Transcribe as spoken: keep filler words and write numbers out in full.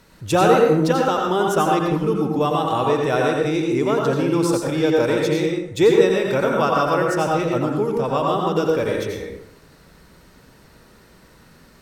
જ્યારે ઊંચા તાપમાન સામે ખુલ્લું મૂકવામાં આવે ત્યારે તે એવા જનીનો સક્રિય કરે છે જે તેને ગરમ વાતાવરણ સાથે અનુકૂળ થવામાં મદદ કરે છે.